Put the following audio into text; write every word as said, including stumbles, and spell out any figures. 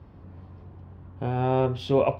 Um, so a